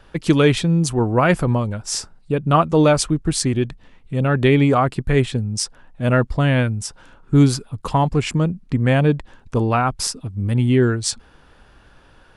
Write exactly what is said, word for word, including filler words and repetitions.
Speculations were rife among us, yet not the less we proceeded in our daily occupations and our plans, whose accomplishment demanded the lapse of many years.